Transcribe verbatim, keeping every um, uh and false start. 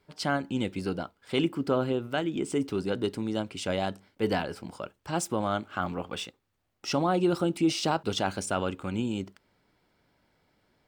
چند این اپیزودم خیلی کوتاهه ولی یه سری توضیحات بهتون میدم که شاید به دردتون بخوره. پس با من همراه باشین. شما اگه بخواید توی شب دوچرخه سواری کنید،